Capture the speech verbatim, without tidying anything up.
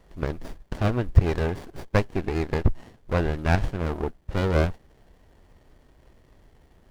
announcement, commentators speculated whether Nacional would play a